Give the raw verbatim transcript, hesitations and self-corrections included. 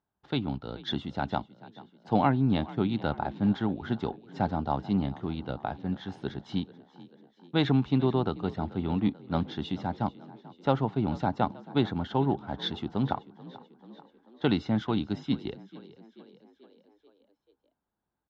费用的持续下降，从二一年 Q 一 的百分之五十九下降到今年 Q 一 的百分之四十七。为什么拼多多的各项费用率能持续下降？销售费用下降，为什么收入还持续增长？这里先说一个细节。